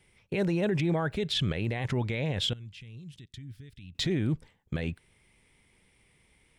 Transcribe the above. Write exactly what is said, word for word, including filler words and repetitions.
In the energy markets, May natural gas unchanged at two fifty-two. May